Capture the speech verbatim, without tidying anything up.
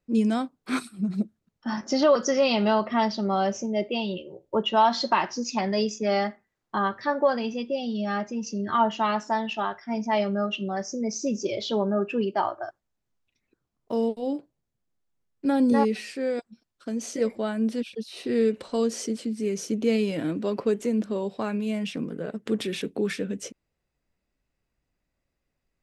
你呢？啊，其实我最近也没有看什么新的电影，我主要是把之前的一些啊看过的一些电影啊进行二刷、三刷，看一下有没有什么新的细节是我没有注意到的。哦，那那你是很喜欢就是去剖析、去解析电影，包括镜头、画面什么的，不只是故事和情。